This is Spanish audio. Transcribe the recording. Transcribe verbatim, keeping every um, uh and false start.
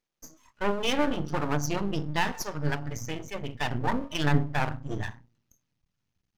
reunieron información vital sobre la presencia de carbón en la Antártida.